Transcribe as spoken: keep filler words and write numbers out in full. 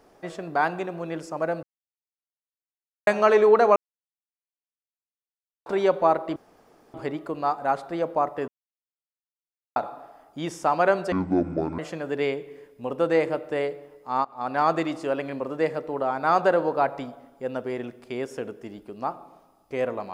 മനുഷ്യൻ ബാങ്കിന് മുന്നിൽ സമരം സമരങ്ങളിലൂടെ രാഷ്ട്രീയ പാർട്ടി ഭരിക്കുന്ന രാഷ്ട്രീയ പാർട്ടി ഈ സമരം ചെയ്ത മനുഷ്യനെതിരെ മൃതദേഹത്തെ അനാദരിച്ച് അല്ലെങ്കിൽ മൃതദേഹത്തോട് അനാദരവ് കാട്ടി എന്ന പേരിൽ കേസെടുത്തിരിക്കുന്ന കേരളമാണ്.